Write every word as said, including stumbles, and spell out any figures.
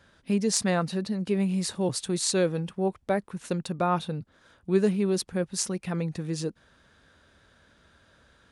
He dismounted, and giving his horse to his servant, walked back with them to Barton, whither he was purposely coming to visit.